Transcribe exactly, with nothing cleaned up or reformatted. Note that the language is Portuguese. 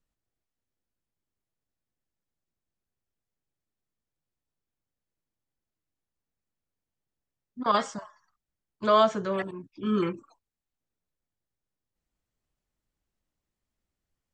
Nossa, nossa, Dom. Uhum.